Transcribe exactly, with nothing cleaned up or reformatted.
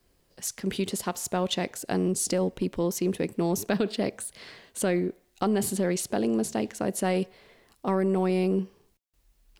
computers have spell checks and still people seem to ignore spell checks. So unnecessary spelling mistakes, I'd say, are annoying.